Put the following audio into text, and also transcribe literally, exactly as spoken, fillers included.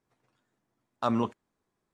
amlwg